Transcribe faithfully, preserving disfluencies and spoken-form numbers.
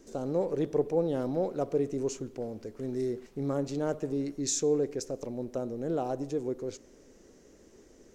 Quest'anno riproponiamo l'aperitivo sul ponte, quindi immaginatevi il sole che sta tramontando nell'Adige, voi